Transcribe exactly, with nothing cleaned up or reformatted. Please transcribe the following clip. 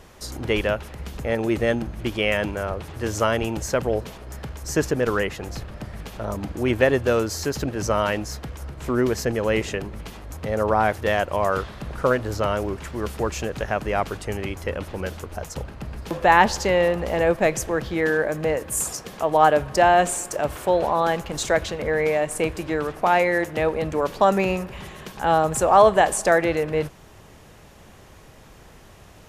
data, and we then began uh, designing several system iterations. Um, we vetted those system designs through a simulation and arrived at our current design, which we were fortunate to have the opportunity to implement for Petzl. Bastion and OPEX were here amidst a lot of dust, a full-on construction area, safety gear required, no indoor plumbing. Um, so all of that started in mid